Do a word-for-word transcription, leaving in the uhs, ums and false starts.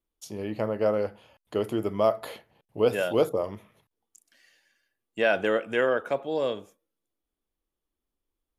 So, you know, you kind of got to go through the muck with yeah. with them. Yeah, there there are a couple of